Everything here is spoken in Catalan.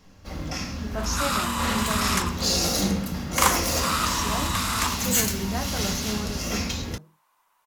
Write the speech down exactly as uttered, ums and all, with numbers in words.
I per seva indeterminació, queda obligat a la seua destrucció.